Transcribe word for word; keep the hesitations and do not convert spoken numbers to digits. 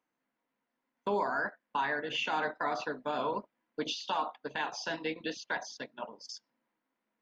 "Thor" fired a shot across her bow, which stopped without sending distress signals.